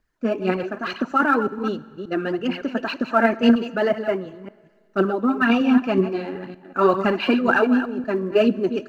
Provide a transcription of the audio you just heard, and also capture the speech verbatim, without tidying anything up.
ت يعني فتحت فرع واتنين، لمّا نجحت فتحت فرع تاني في بلد تانية، فالموضوع معايا كان آه، كان حلو أوي وكان جايب نتيجته.